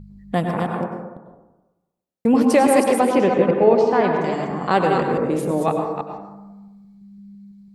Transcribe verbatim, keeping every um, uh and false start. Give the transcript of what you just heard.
なんか、気持ちは先走るってこうしたいみたいなのあるんだよね、理想は。